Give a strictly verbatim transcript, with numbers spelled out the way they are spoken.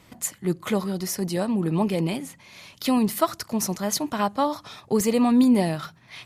le chlorure de sodium ou le manganèse, qui ont une forte concentration par rapport aux éléments mineurs,